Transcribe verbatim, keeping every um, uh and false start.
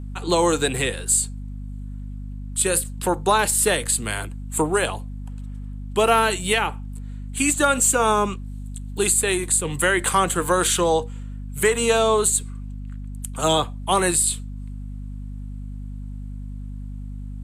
lower than his. Just for blast sakes, man. For real. But, uh, yeah. He's done some, at least say, some very controversial videos uh, on his